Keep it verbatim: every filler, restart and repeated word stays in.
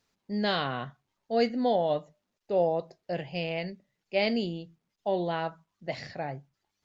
Na, oedd modd dod yr hen gen i olaf ddechrau.